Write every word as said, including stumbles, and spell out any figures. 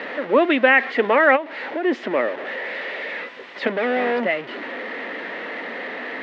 We'll be back tomorrow. What is tomorrow? Tomorrow. Thursday.